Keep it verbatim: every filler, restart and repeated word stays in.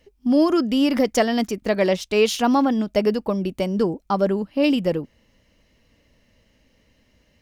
ಮೂರು ದೀರ್ಘ ಚಲನಚಿತ್ರಗಳಷ್ಟೇ ಶ್ರಮವನ್ನು ತೆಗೆದುಕೊಂಡಿತೆಂದು ಅವರು ಹೇಳಿದರು.